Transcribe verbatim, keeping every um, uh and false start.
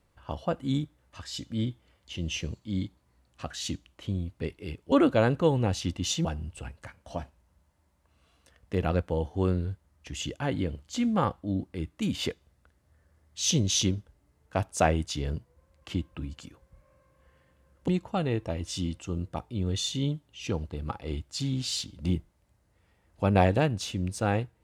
学法医、学习医，亲像伊学习天白的。我就甲咱讲，若是伫心完全共款。第六个部分就是爱用即马有的知识、信心甲才情去追求。每款的代志准别样的时，上帝嘛会指示恁。原来咱深知